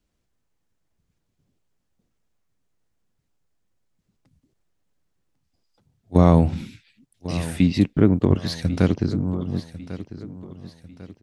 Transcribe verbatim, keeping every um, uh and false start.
Wow, difícil pregunta porque es que andar desnudo,